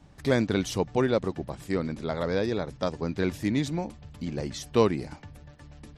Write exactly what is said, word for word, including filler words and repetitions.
entre el sopor y la preocupación, entre la gravedad y el hartazgo, entre el cinismo y la historia.